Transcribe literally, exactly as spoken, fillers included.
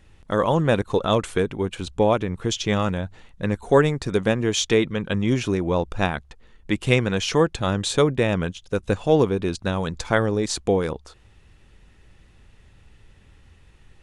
Our own medical outfit, which was bought in Christiania and according to the vendor's statement unusually well packed, became in a short time so damaged that the whole of it is now entirely spoiled.